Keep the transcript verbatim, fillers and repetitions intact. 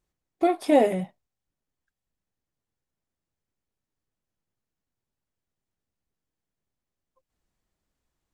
Por quê?